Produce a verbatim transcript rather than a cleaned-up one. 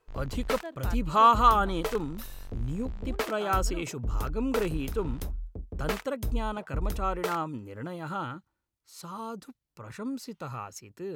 अधिकप्रतिभाः आनेतुं नियुक्तिप्रयासेषु भागं ग्रहीतुं तन्त्रज्ञानकर्मचारिणां निर्णयः साधु प्रशंसितः आसीत्।